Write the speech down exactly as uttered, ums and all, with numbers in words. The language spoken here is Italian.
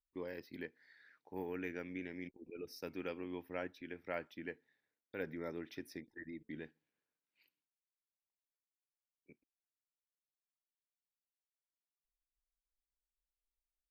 esile, con le gambine minute, l'ossatura proprio fragile, fragile, però è di una dolcezza incredibile.